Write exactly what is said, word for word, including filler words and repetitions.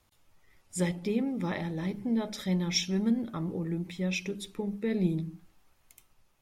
Seitdem war er leitender Trainer Schwimmen am Olympiastützpunkt Berlin.